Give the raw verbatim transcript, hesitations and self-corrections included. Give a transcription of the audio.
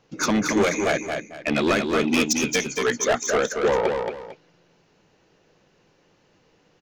come to a head, and the Lightbringer needs the victory after a quarrel.